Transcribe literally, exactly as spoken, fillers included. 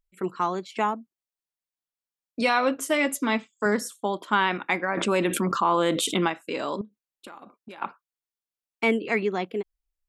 from college job? Yeah, I would say it's my first full-time. I graduated from college in my field job. Yeah. And are you liking it?